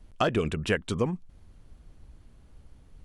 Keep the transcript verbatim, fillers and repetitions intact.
I don't object to them.